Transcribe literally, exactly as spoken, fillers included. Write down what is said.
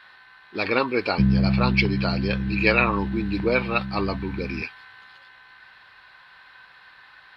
La Gran Bretagna, la Francia e l'Italia dichiararono quindi guerra alla Bulgaria.